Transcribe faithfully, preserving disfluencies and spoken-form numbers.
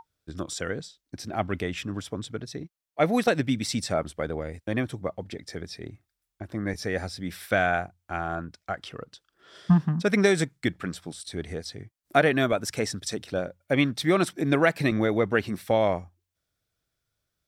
is not serious. It's an abrogation of responsibility. I've always liked the B B C terms, by the way. They never talk about objectivity. I think they say it has to be fair and accurate. Mm-hmm. So I think those are good principles to adhere to. I don't know about this case in particular. I mean, to be honest, in The Reckoning, we're, we're breaking far